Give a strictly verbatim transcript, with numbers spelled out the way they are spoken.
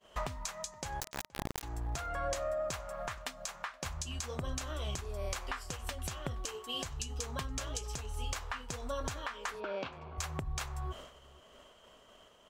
You blow my mind. Yeah. Through space and time, baby. You blow my mind, Tracy. You blow my mind. Yeah.